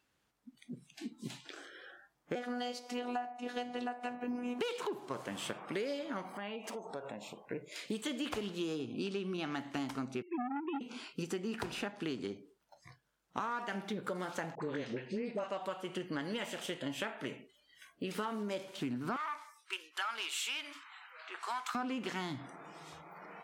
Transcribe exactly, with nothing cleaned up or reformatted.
Ernest tire la tirette de la table de nuit. Mais il trouve pas ton chapelet, enfin, il trouve pas ton chapelet. Il te dit qu'il y est, il est mis un matin quand il est. Il te dit que le chapelet y est. Ah, dame, tu commences à me courir dessus, il va pas passer toute ma nuit à chercher ton chapelet. Il va me mettre sur le ventre, puis dans les chines, tu contrôles les grains.